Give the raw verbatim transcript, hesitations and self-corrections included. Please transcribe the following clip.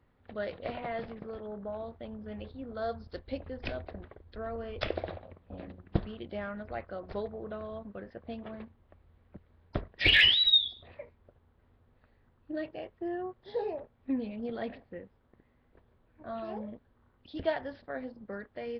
but it has these little ball things in it. He loves to pick this up and throw it and beat it down. It's like a Bobo doll, but it's a penguin. You like that too? Yeah, he likes this. Um, he got this for his birthday,